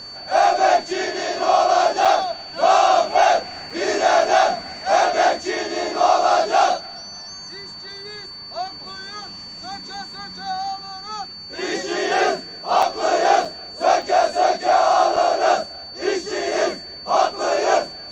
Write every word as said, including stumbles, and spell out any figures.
Emekçinin olacak, zafer bireden emekçinin olacak. İşçiyiz, haklıyız, söke söke alırız. İşçiyiz, haklıyız, söke söke alırız. İşçiyiz, haklıyız.